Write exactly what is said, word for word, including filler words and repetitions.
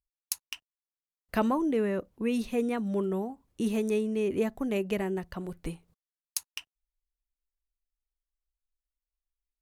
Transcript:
Kamau niwe wi ihenya muno ihenya-ini ria kunengerana kamuti.